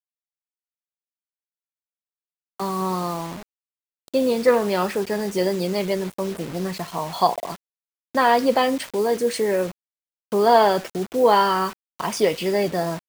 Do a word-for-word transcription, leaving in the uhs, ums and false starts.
哦，听您这种描述，真的觉得您那边的风景真的是好好啊。那一般除了就是除了徒步啊、滑雪之类的，